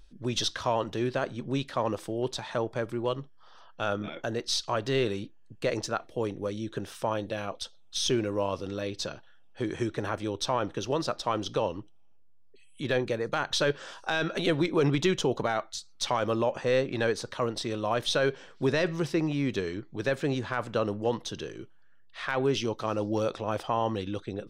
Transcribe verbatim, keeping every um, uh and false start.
we just can't do that. We can't afford to help everyone. Um, no. And it's ideally getting to that point where you can find out sooner rather than later who, who can have your time, because once that time's gone, you don't get it back. So, um, you know, we, when we do talk about time a lot here, you know, it's a currency of life. So with everything you do, with everything you have done and want to do, how is your kind of work-life harmony looking at